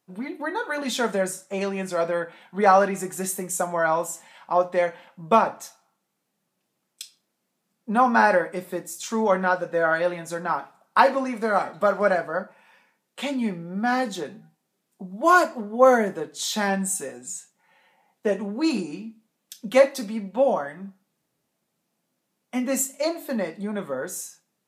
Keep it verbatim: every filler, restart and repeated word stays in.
we, we're not really sure if there's aliens or other realities existing somewhere else out there. But no matter if it's true or not that there are aliens or not, I believe there are, but whatever. Can you imagine what were the chances that we get to be born in this infinite universe